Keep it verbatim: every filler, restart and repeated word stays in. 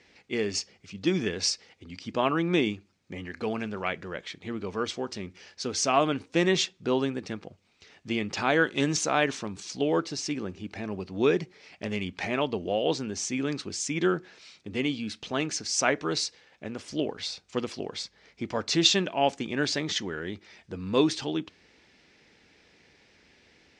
is if you do this and you keep honoring me, man, you're going in the right direction. Here we go, verse fourteen. So Solomon finished building the temple. The entire inside from floor to ceiling he paneled with wood, and then he paneled the walls and the ceilings with cedar, and then he used planks of cypress and the floors for the floors. He partitioned off the inner sanctuary, the most holy